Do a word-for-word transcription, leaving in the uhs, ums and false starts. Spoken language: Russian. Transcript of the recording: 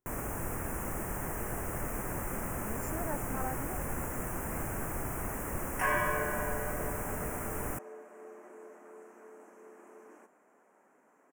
Еще раз молодец.